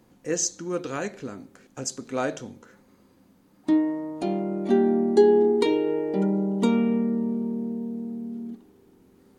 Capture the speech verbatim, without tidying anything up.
Es-Dur-Dreiklang als Begleitung.